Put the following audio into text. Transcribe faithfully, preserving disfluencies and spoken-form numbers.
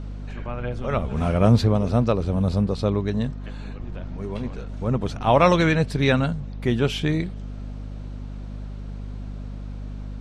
Su padre es bueno, una gran Semana Santa, la Semana Santa sanluqueña. Es muy bonita. Muy bonita. Bueno, pues ahora lo que viene es Triana, que yo sí...